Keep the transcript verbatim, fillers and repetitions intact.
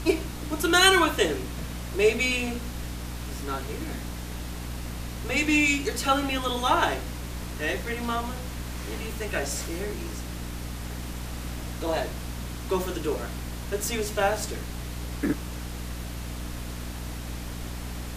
What's the matter with him? Maybe he's not here. Maybe you're telling me a little lie. Hey, pretty mama? Maybe you think I scare easy. Go ahead. Go for the door. Let's see who's faster.